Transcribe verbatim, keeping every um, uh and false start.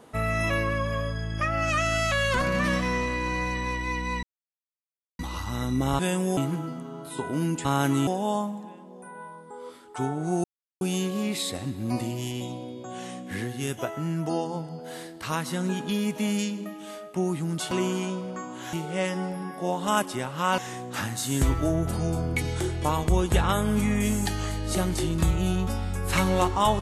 妈妈愿我总把你我注意身体，日夜奔波，他乡异地，不用千里牵挂家，含辛茹苦把我养育，想起你苍老